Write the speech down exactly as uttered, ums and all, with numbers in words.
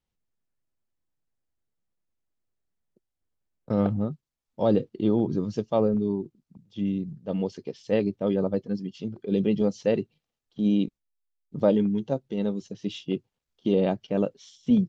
Aham. Olha, eu, você falando de, da moça que é cega e tal, e ela vai transmitindo, eu lembrei de uma série que vale muito a pena você assistir, que é aquela Si.